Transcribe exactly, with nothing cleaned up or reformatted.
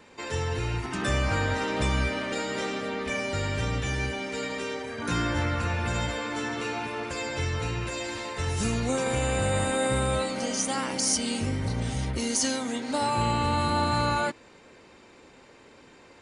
See it is a remark.